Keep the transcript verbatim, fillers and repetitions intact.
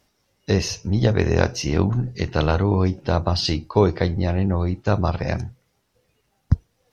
Ez, mila bederatziehun eta laurogeita hamaseiko ekainaren hogeita hamarrean.